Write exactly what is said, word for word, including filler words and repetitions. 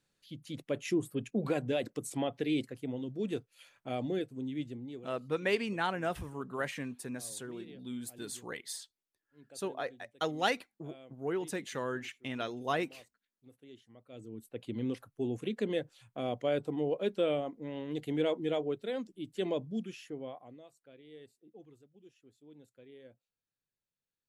ощутить, почувствовать, угадать, подсмотреть, каким оно будет. Мы этого не видим ни в... Uh, but maybe not enough of regression to necessarily lose this race. So I, I like Royal Take Charge, and I like... настоящим оказываются такими немножко полуфриками, поэтому это некий мировой тренд, и тема будущего, она скорее, образы будущего сегодня скорее